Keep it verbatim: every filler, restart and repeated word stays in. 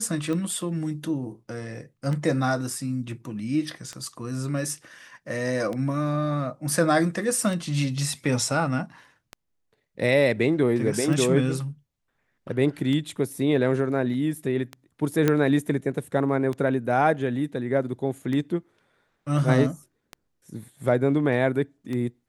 interessante. Eu não sou muito é, antenado assim de política, essas coisas, mas é uma, um cenário interessante de, de se pensar, né? É, é bem doido, é bem Interessante doido. mesmo. É bem crítico, assim. Ele é um jornalista e ele, por ser jornalista, ele tenta ficar numa neutralidade ali, tá ligado? Do conflito, Aham. mas vai dando merda e